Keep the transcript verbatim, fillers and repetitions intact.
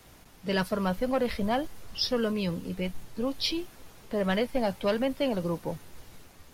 De la formación original, solo Myung y Petrucci permanecen actualmente en el grupo.